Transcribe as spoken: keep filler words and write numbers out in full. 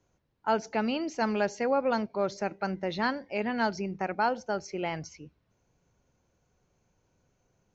Els camins, amb la seua blancor serpentejant, eren els intervals del silenci.